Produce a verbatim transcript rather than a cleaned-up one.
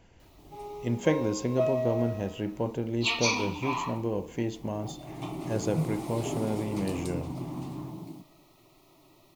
in fact the Singapore Government has reportedly stocked a huge number of face masks as a precautionary measure